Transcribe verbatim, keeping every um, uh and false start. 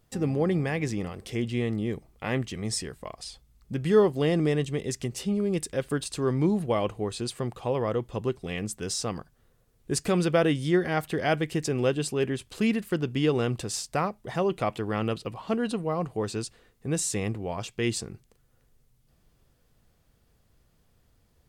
To the morning magazine on K G N U, I'm Jimmy Searfoss. The Bureau of Land Management is continuing its efforts to remove wild horses from Colorado public lands this summer. This comes about a year after advocates and legislators pleaded for the B L M to stop helicopter roundups of hundreds of wild horses in the Sand Wash Basin.